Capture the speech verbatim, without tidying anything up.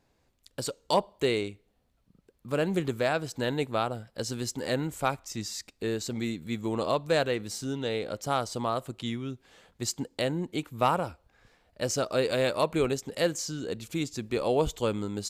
altså opdage, hvordan ville det være, hvis den anden ikke var der? Altså hvis den anden faktisk, øh, som vi, vi vågner op hver dag ved siden af, og tager så meget for givet, hvis den anden ikke var der. Altså, og, og jeg oplever næsten altid, at de fleste bliver overstrømmet med,